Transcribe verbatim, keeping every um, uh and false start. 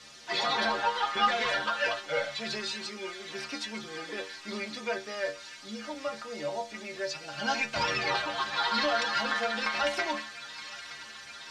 저 제 지금 스케치북을 보는데 이거 인터뷰할 때 이것만큼은 영업 비밀이라 장난 안 하겠다고. 이거 아니면 다른 사람들이 다 써먹.